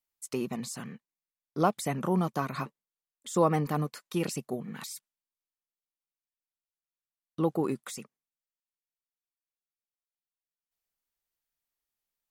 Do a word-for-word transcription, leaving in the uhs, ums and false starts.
Stevenson. Lapsen runotarha. Suomentanut Kirsi Kunnas. Luku yksi.